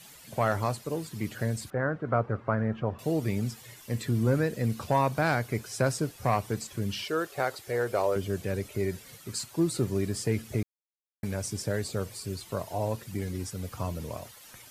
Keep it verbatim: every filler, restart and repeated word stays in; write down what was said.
require hospitals to be transparent about their financial holdings and to limit and claw back excessive profits to ensure taxpayer dollars are dedicated exclusively to safe patient and necessary services for all communities in the Commonwealth.